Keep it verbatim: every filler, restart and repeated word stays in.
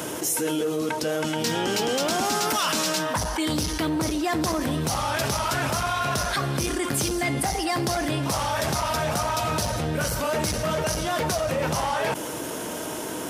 सलूटम दिल कमरिया मोरे तिरछी नजरिया मोरे